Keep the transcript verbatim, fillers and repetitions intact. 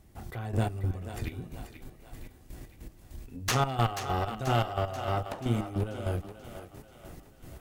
कायदा number three, धा धा तीव्र